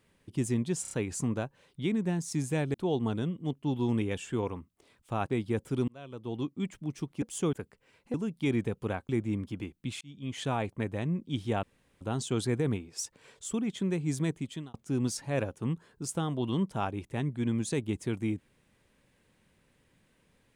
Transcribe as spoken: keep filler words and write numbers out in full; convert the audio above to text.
sekizinci sayısında yeniden sizlerle olmanın mutluluğunu yaşıyorum. Fatih ve yatırımlarla dolu üç buçuk yıl söyledik. Yılı geride bırak dediğim gibi bir şey inşa etmeden ihyadan söz edemeyiz. Sur içinde hizmet için attığımız her adım İstanbul'un tarihten günümüze getirdiği